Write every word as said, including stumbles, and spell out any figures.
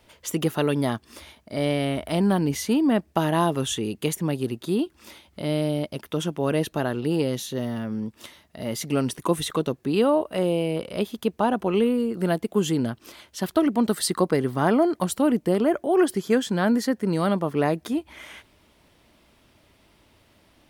στην Κεφαλονιά. Ε, ένα νησί με παράδοση και στη μαγειρική, ε, εκτός από ωραίες παραλίες, ε, ε, συγκλονιστικό φυσικό τοπίο, ε, έχει και πάρα πολύ δυνατή κουζίνα. Σε αυτό λοιπόν το φυσικό περιβάλλον, ο storyteller όλο τυχαίως συνάντησε την Ιωάννα Παυλάκη,